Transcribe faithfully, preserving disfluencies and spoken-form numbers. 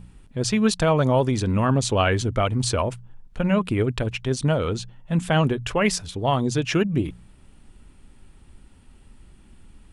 As he was telling all these enormous lies about himself, Pinocchio touched his nose and found it twice as long as it should be.